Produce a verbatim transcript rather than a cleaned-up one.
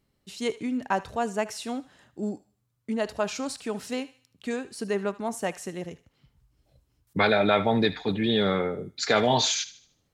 une à trois actions ou une à trois choses qui ont fait que ce développement s'est accéléré? Bah, la, la vente des produits, euh, parce qu'avant, je,